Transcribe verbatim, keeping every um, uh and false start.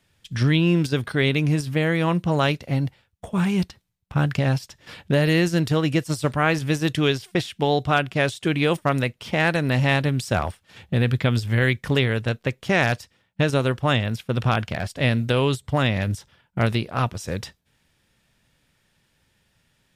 dreams of creating his very own polite and quiet podcast. That is, until he gets a surprise visit to his Fishbowl podcast studio from the Cat in the Hat himself. And it becomes very clear that the cat has other plans for the podcast, and those plans are the opposite